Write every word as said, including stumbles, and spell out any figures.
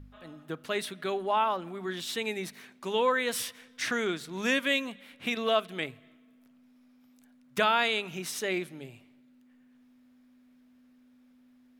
and the place would go wild, and we were just singing these glorious truths. Living, he loved me. Dying, he saved me.